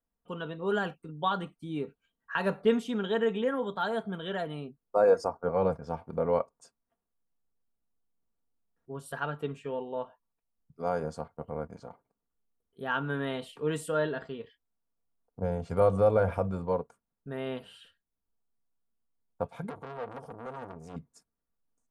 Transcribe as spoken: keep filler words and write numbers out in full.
كنا بنقولها لبعض كتير. حاجه بتمشي من غير رجلين وبتعيط من غير عينين. لا يا صاحبي غلط يا صاحبي، ده الوقت. والسحابه تمشي والله. لا يا صاحبي غلط يا صاحبي. يا عم ماشي، قول السؤال الاخير. ماشي، ده ده اللي هيحدد برضه. ماشي. طب حاجة كنا بناخد منها بتزيد.